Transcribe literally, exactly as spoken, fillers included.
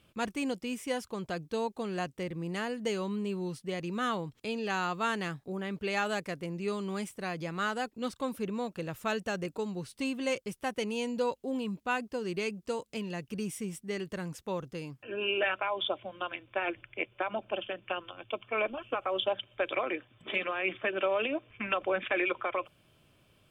Martín Noticias contactó con la terminal de ómnibus de Arimao, en La Habana. Una empleada que atendió nuestra llamada nos confirmó que la falta de combustible está teniendo un impacto directo en la crisis del transporte. La causa fundamental que estamos presentando en estos problemas, la causa es petróleo. Si no hay petróleo, no pueden salir los carros.